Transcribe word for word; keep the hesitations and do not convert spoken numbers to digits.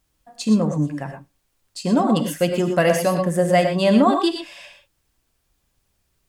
чиновника. Чиновник схватил поросенка за задние ноги